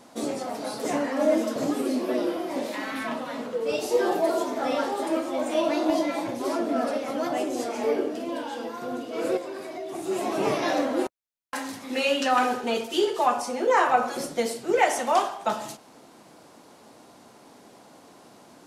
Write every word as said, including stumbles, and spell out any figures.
Meil on need tilgad siin üleval tõstes üles vaata